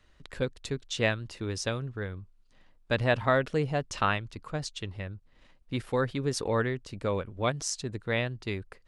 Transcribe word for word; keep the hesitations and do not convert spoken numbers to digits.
Cook took Jem to his own room, but had hardly had time to question him before he was ordered to go at once to the Grand Duke